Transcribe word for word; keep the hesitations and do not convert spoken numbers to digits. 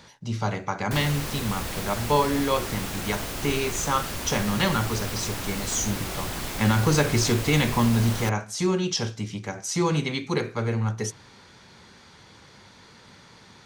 di fare pagamenti, marche da bollo, tempi di attesa, cioè non è una cosa che si ottiene subito, è una cosa che si ottiene con dichiarazioni, certificazioni, devi pure avere una testa